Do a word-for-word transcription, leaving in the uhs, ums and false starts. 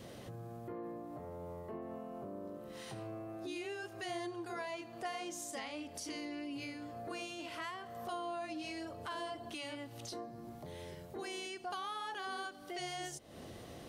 You've been great, they say to you. We have for you a gift. We bought a visit.